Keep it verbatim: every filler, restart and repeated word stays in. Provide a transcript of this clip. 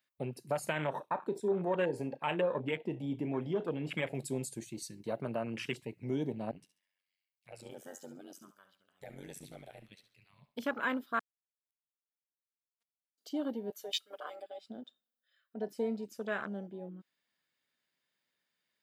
Und was dann noch abgezogen wurde, sind alle Objekte, die demoliert oder nicht mehr funktionstüchtig sind. Die hat man dann schlichtweg Müll genannt. Also, das heißt, der Müll ist noch gar nicht mit einberechnet. Der Müll ist nicht mal mit einberechnet, genau. Ich habe eine Frage. Tiere, die wir züchten, mit eingerechnet? Und erzählen die zu der anderen Biomasse?